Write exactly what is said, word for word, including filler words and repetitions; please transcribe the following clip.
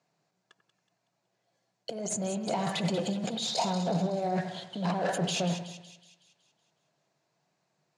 It is named after the English town of Ware in Hertfordshire.